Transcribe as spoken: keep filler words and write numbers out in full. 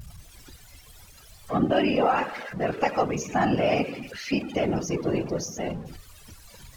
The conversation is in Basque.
Ondorioak bertako biztanleek fite nozitu dituzte.